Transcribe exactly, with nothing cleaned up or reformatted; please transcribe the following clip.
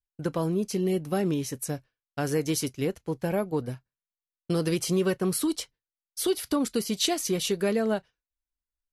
дополнительные два месяца, а за десять лет полтора года. Но да ведь не в этом суть. Суть в том, что сейчас я щеголяла